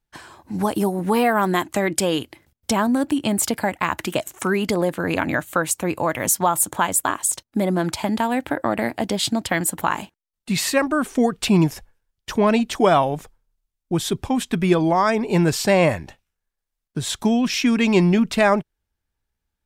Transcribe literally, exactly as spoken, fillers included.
what you'll wear on that third date. Download the Instacart app to get free delivery on your first three orders while supplies last. Minimum ten dollars per order. Additional terms apply. December fourteenth, twenty twelve was supposed to be a line in the sand. The school shooting in Newtown